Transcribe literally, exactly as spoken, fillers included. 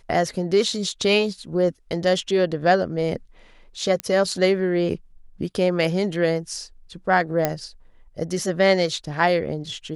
As conditions changed with industrial development, chattel slavery became a hindrance to progress, a disadvantage to higher industry.